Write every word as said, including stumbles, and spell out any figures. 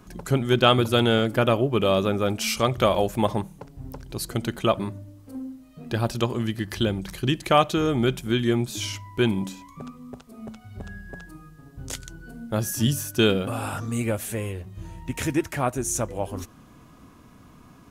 Könnten wir damit seine Garderobe da, seinen, seinen Schrank da aufmachen. Das könnte klappen. Der hatte doch irgendwie geklemmt. Kreditkarte mit Williams Spind. Was siehste? Ah, mega fail. Die Kreditkarte ist zerbrochen.